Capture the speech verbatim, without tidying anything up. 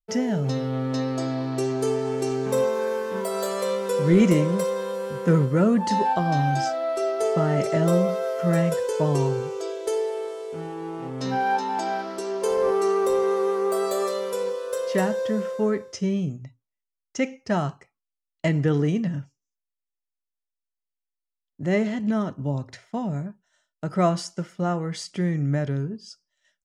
Dill. Reading The Road to Oz by L. Frank Baum. Chapter fourteen. Tik-Tok and Billina. They had not walked far across the flower-strewn meadows